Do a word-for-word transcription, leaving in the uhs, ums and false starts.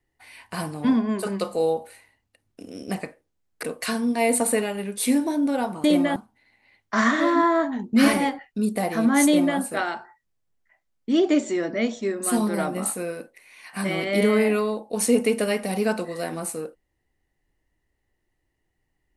あの、うんうんちょっうん。とこう、なんか考えさせられるヒューマンドラマ、で、な、テーマ。そういうああ、のを、はい、ね、見たたりしてまになます。んか、いいですよね、ヒューマンそうなんでドラマ。す。あの、いろいねろ教えていただいてありがとうございます。